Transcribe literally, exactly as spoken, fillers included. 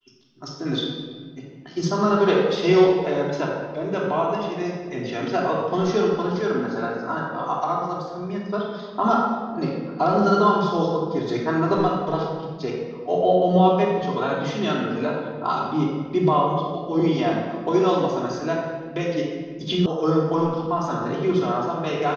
nasıl denir? E, İnsanlara böyle şey ol e, mesela ben de bazen şeyden endişeliyim. Mesela a- konuşuyorum konuşuyorum mesela. Hani a- aramızda bir samimiyet var ama hani aranızda ne zaman bir soğukluk girecek? Hani ne zaman bırakıp gidecek? O, o, o muhabbet de çok oluyor. Hani düşünüyorsun mesela ha, bir bir bağımız o- oyun yani. Oyun olmasa mesela belki iki gün o oyun oyun kapansa mesela iki gün sonra arasam belki